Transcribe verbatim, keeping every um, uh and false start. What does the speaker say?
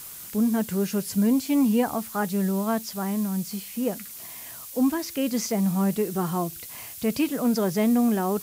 Bund Naturschutz München hier auf Radio Lora zweiundneunzig Komma vier. Um was geht es denn heute überhaupt? Der Titel unserer Sendung lautet